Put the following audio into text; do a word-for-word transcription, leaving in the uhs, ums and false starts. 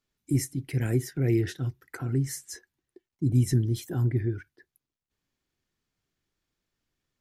ist die kreisfreie Stadt Kalisz, die diesem nicht angehört.